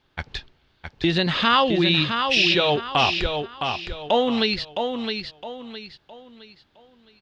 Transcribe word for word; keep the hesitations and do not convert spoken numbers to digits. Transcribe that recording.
act. Is in how is we in how show, we up. show up. Only, only, only, only, only.